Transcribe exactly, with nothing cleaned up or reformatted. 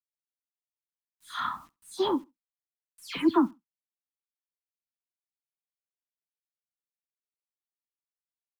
어 대박.